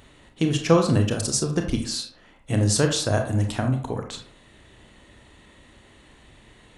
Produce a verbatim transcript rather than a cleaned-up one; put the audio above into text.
He was chosen a justice of the peace, and as such sat in the county court.